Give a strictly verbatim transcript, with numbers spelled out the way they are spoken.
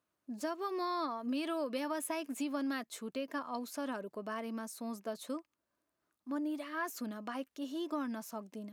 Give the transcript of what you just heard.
जब म मेरो व्यावसायिक जीवनमा छुटेका अवसरहरूको बारेमा सोच्दछु, म निराश हुनबाहेक केही गर्न सक्दिनँ।